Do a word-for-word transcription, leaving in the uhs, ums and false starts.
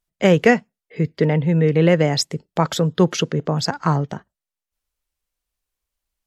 Eikö? Hyttynen hymyili leveästi paksun tupsupiponsa alta.